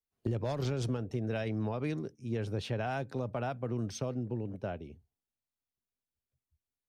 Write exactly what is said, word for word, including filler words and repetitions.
Llavors es mantindrà immòbil i es deixarà aclaparar per un son voluntari.